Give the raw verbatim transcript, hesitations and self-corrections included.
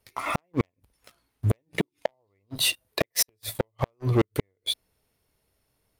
Hyman went to Orange, Texas for hull repairs.